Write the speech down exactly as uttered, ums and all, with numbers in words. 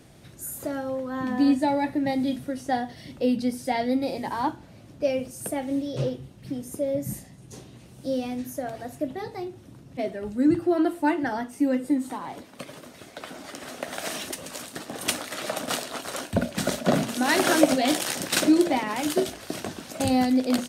So, uh, these are recommended for se ages seven and up. There's seventy-eight pieces. And so, let's get building. Okay, they're really cool on the front. Now, let's see what's inside. Mine comes with two bags, and it's